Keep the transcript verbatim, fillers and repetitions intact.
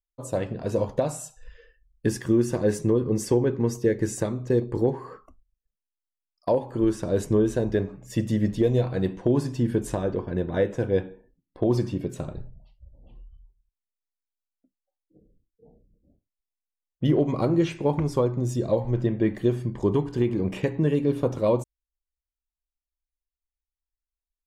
Zeichen. Also auch das ist größer als null und somit muss der gesamte Bruch auch größer als null sein, denn sie dividieren ja eine positive Zahl durch eine weitere positive Zahl. Wie oben angesprochen, sollten Sie auch mit den Begriffen Produktregel und Kettenregel vertraut sein.